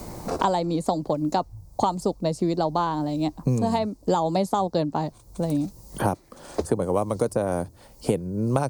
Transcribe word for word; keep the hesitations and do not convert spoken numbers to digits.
อะไรมีส่งผลกับความสุขในชีวิตเราบ้างอะไรเงี้ยเพื่อให้เราไม่เศร้าเกินไปอะไรเงี้ยครับคือหมายความว่ามันก็จะเห็นมาก